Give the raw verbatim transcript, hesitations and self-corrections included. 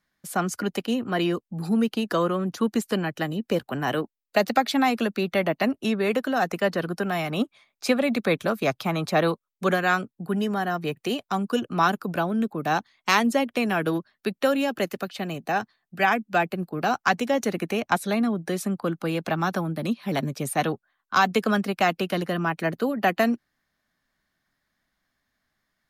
సంస్కృతికి మరియు భూమికి గౌరవం చూపిస్తున్నట్లని పేర్కొన్నారు. ప్రతిపక్ష నాయకులు పీటర్ డటన్ ఈ వేడుకలు అతిగా జరుగుతున్నాయని చివరి డిబేట్లో వ్యాఖ్యానించారు. బునరాంగ్ గున్నిమారా వ్యక్తి అంకుల్ మార్క్ బ్రౌన్ ను కూడా ఆంజాక్ డే నాడు విక్టోరియా ప్రతిపక్ష నేత బ్రాడ్ బాటన్ కూడా అతిగా జరిగితే అసలైన ఉద్దేశం కోల్పోయే ప్రమాదం ఉందని హేళన చేశారు. ఆర్థిక మంత్రి క్యాటీ గలిగర్ మాట్లాడుతూ డటన్